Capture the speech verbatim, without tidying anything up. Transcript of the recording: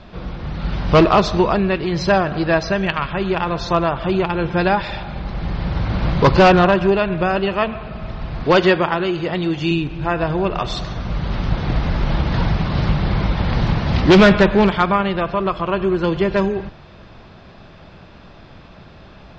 فالأصل أن الإنسان إذا سمع حي على الصلاة حي على الفلاح وكان رجلا بالغا وجب عليه أن يجيب، هذا هو الأصل. لمن تكون حضانة إذا طلق الرجل زوجته